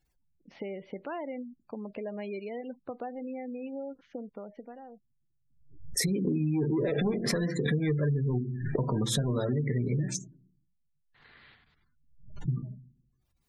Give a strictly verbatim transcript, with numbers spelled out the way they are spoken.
se separen, como que la mayoría de los papás de mis amigos son todos separados. Sí, y a mí, ¿sabes qué? A mí me parece un poco más saludable que de llenas.